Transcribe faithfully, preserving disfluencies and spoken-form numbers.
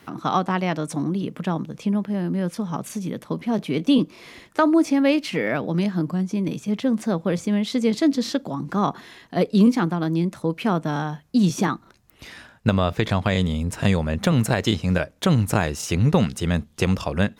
和澳大利亚的总理，不知道我们的听众朋友有没有做好自己的投票决定。到目前为止，我们也很关心哪些政策或者新闻事件，甚至是广告，呃，影响到了您投票的意向。那么非常欢迎您参与我们正在进行的正在行动节目节目讨论。